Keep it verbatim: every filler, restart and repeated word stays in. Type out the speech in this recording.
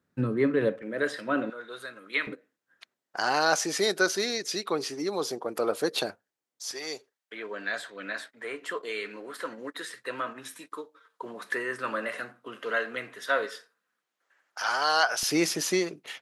Noviembre, la primera semana, ¿no? El dos de noviembre. Ah, sí, sí, entonces sí, sí, coincidimos en cuanto a la fecha. Sí. Oye, buenazo, buenazo. De hecho, eh, me gusta mucho ese tema místico, como ustedes lo manejan culturalmente, ¿sabes? Ah, sí, sí, sí.